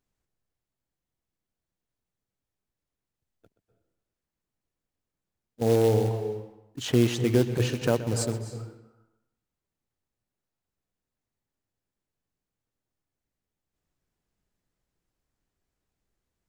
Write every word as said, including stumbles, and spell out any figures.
O şey işte göktaşı çarpmasın.